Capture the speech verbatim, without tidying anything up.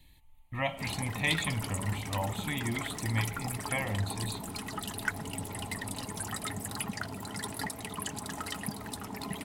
Representation terms are also used to make inferences.